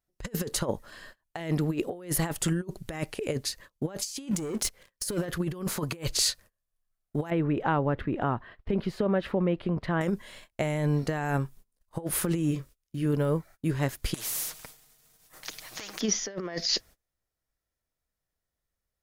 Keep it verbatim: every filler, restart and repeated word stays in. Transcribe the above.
pivotal. And we always have to look back at what she did so that we don't forget why we are what we are. Thank you so much for making time. And um, hopefully, you know, you have peace. Thank you so much.